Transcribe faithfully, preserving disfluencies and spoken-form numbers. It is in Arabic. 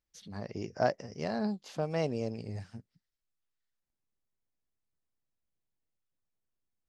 اسمها ايه؟ آه يعني انت فاهماني يعني.